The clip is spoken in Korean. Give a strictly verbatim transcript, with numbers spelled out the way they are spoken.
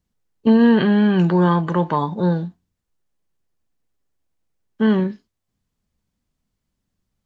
음, 음, 뭐야, 물어봐. 어. 음.